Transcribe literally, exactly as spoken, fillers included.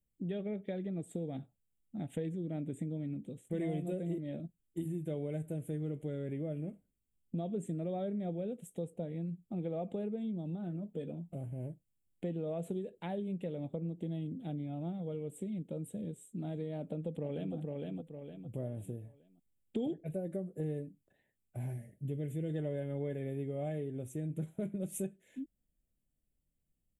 Yo creo que alguien lo suba a Facebook durante cinco minutos. Pero No, no ahorita, tengo y, miedo. y si tu abuela está en Facebook, lo puede ver igual, ¿no? No, pues si no lo va a ver mi abuela, pues todo está bien. Aunque lo va a poder ver mi mamá, ¿no? Pero, Ajá. pero lo va a subir alguien que a lo mejor no tiene a mi mamá o algo así. Entonces no haría tanto problema, problema, problema, Bueno, sí. problema. ¿Tú? Hasta acá, eh, ay, yo prefiero que lo vea mi abuela y le digo, ay, lo siento, no sé.